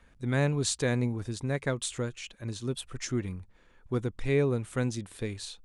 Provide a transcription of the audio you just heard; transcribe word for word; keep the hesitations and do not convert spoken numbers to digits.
The man was standing with his neck outstretched and his lips protruding, with a pale and frenzied face.